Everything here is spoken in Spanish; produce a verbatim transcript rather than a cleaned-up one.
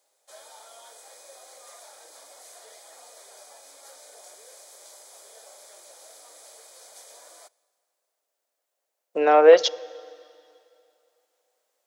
No, de hecho.